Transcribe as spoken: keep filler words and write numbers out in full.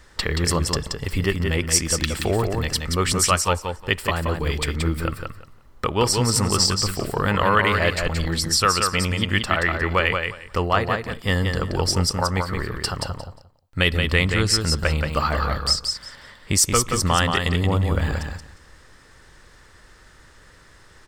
Terry was limited. If he didn't make C W four at the next promotion cycle, they'd find a way to remove him. But Wilson was enlisted before and already had twenty years in service, meaning he'd retire either way. The light at the end of Wilson's Army career tunnel made him dangerous and the bane of the higher-ups. He spoke his mind to anyone who asked.